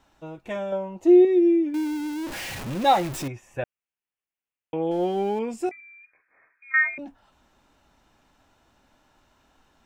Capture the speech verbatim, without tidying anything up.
County ninety-seven